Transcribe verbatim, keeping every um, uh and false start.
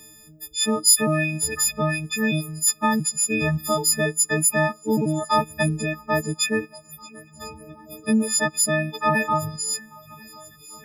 Short stories exploring dreams, fantasy and falsehoods as they're all upended by the truth. In this episode, I ask,